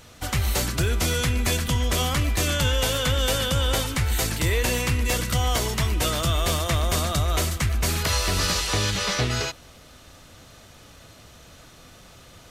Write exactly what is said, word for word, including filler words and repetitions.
Бүгүнкү туулган күн, келеңдер калмаңдар.